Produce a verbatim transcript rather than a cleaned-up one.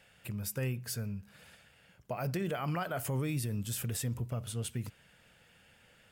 making mistakes, and but I do that. I'm like that for a reason, just for the simple purpose of speaking.